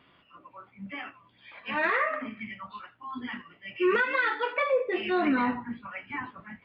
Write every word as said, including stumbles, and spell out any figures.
¿Ah? Mamá, ¿por qué dices tú no?